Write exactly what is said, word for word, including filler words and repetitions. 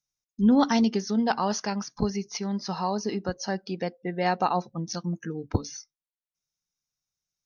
Nur eine gesunde Ausgangsposition zu Hause überzeugt die Wettbewerber auf unserem Globus.